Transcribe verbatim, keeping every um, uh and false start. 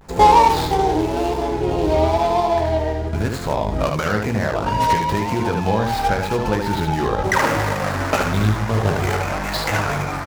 This fall, American Airlines can take you to more special places in Europe. A new millennium is coming.